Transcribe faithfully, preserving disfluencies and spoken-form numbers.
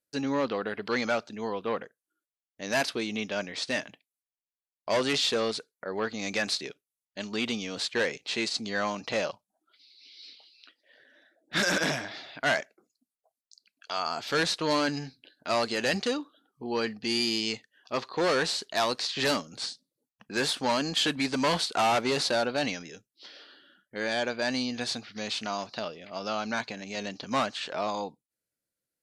the New World Order to bring about the New World Order. And that's what you need to understand. All these shows are working against you and leading you astray, chasing your own tail. Alright. Uh, first one I'll get into would be, of course, Alex Jones. This one should be the most obvious out of any of you. Or out of any disinformation I'll tell you. Although I'm not going to get into much, I'll